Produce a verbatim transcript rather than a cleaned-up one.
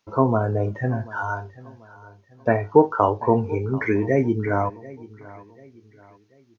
เข้ามาในธนาคารแต่พวกเขาคงเห็นหรือได้ยินเรา